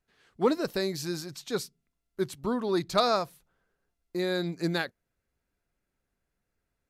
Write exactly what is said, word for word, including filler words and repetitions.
One of the things is it's just, it's brutally tough in in that